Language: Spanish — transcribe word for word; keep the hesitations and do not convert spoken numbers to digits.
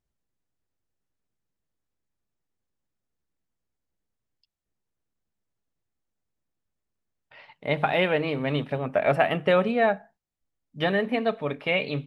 Efa, eh, vení, vení, pregunta. O sea, en teoría, yo no entiendo por qué